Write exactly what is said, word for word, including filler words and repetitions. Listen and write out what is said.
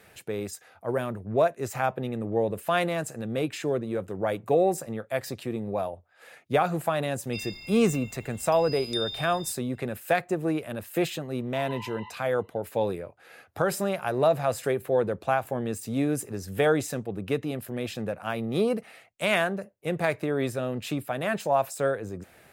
space around what is happening in the world of finance and to make sure that you have the right goals and you're executing well. Yahoo Finance makes it easy to consolidate your accounts so you can effectively and efficiently manage your entire portfolio. Personally, I love how straightforward their platform is to use. It is very simple to get the information that I need, and Impact Theory's own chief financial officer is